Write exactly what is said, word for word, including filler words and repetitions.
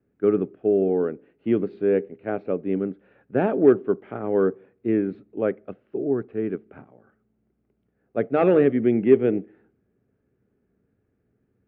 go to the poor and heal the sick and cast out demons. That word for power is like authoritative power. Like not only have you been given